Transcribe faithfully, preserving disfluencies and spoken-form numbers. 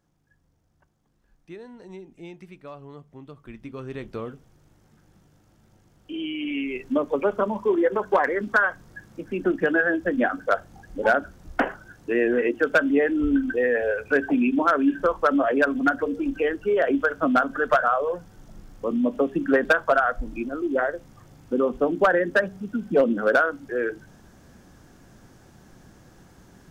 ¿Tienen identificados algunos puntos críticos, director? Y nosotros estamos cubriendo cuarenta instituciones de enseñanza, ¿verdad? De, de hecho, también eh, recibimos avisos cuando hay alguna contingencia y hay personal preparado con motocicletas para acudir al lugar, pero son cuarenta instituciones, ¿verdad? Eh,